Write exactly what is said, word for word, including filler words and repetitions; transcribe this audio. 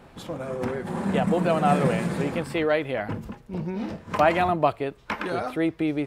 This one out of the way. Yeah, move that one out of the way. So you can see right here. Mm-hmm. Five gallon bucket yeah. with three P V